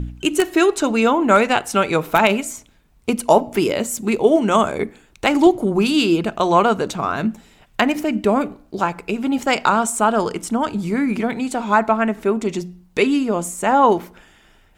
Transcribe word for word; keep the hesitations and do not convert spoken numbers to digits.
It's a filter. We all know that's not your face. It's obvious. We all know. They look weird a lot of the time. And if they don't, like, even if they are subtle, it's not you. You don't need to hide behind a filter. Just be yourself.